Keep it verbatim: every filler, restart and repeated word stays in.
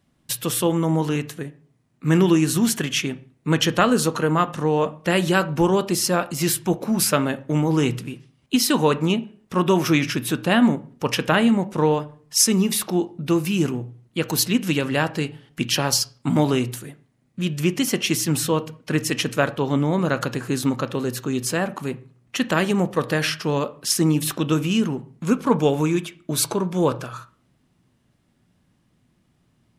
стосовно молитви. Минулої зустрічі ми читали, зокрема, про те, як боротися зі спокусами у молитві. І сьогодні, продовжуючи цю тему, почитаємо про синівську довіру, яку слід виявляти під час молитви. Від дві тисячі сімсот тридцять четвертого номера Катехизму Католицької Церкви читаємо про те, що синівську довіру випробовують у скорботах.